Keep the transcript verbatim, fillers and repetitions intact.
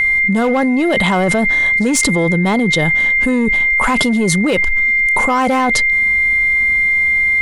No one knew it, however, least of all the manager, who, cracking his whip, cried out,